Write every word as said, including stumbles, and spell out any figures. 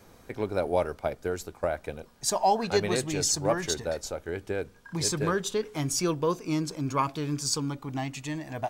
Take a look at that water pipe. There's the crack in it. So all we did I mean, was it we just submerged it. That sucker. It did. We it submerged did. it and sealed both ends and dropped it into some liquid nitrogen, and about